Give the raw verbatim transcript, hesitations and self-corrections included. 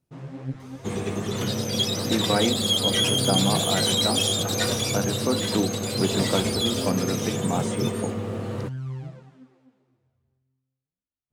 The wives of Osama Arta are referred to with the cultural honorific Masi.